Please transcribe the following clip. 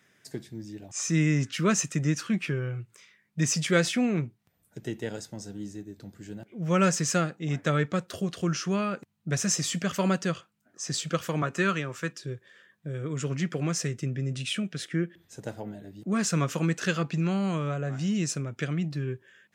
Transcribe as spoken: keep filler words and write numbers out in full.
ce que tu nous dis là. C'est, tu vois, c'était des trucs, euh, des situations... T'as été responsabilisé dès ton plus jeune âge. Voilà, c'est ça. Et ouais. T'avais pas trop, trop le choix. Ben ça, c'est super formateur. C'est super formateur. Et en fait, euh, aujourd'hui, pour moi, ça a été une bénédiction parce que... Ça t'a formé à la vie. Ouais, ça m'a formé très rapidement euh, à la ouais. vie et ça m'a permis de...